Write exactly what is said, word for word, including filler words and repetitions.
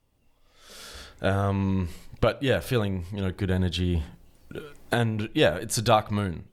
Um, but yeah, feeling, you know, good energy. And yeah, it's a dark moon.